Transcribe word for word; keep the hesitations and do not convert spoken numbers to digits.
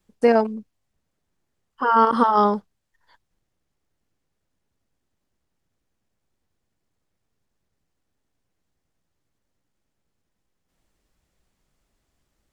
तो हाँ हाँ।